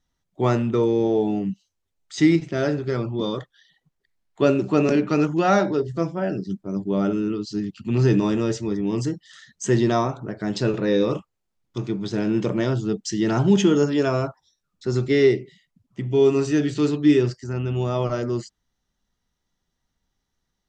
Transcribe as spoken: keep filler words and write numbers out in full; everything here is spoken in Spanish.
Cuando, sí, la verdad siento que era buen jugador. Cuando, cuando él, cuando él jugaba, cuando jugaba, no sé, cuando jugaban los equipos, no sé, noveno, décimo, décimo, once, se llenaba la cancha alrededor, porque pues era en el torneo, eso se, se llenaba mucho, ¿verdad? Se llenaba. O sea, eso que, tipo, no sé si has visto esos videos que están de moda ahora de los